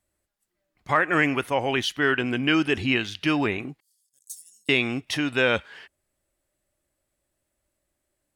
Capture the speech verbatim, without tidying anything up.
partnering with the Holy Spirit in the new that he is doing, to the